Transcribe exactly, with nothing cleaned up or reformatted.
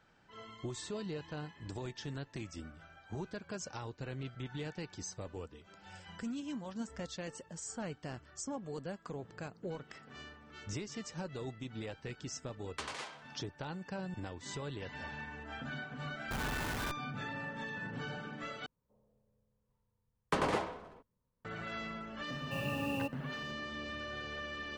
Усё лета двойчы на тыдзень. Гутарка з аўтарамі бібліятэкі «Свабоды». Кнігі можна скачаць з сайта свабода кропка орг. дзесяць гадоў бібліятэкі «Свабоды». Чытанка на ўсё лета.